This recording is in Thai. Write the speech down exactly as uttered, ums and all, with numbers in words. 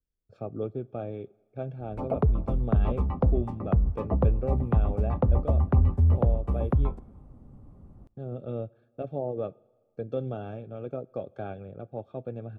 ขับรถขึ้นไปข้างทางก็แบบมีต้นไม้คุมแบบเป็นเป็นร่มเงาแล้วแล้วก็พอไปที่เออเออแล้วพอแบบเป็นต้นไม้เนาะแล้วก็เกาะกลางเนี่ยแล้วพอเข้าไปในมหา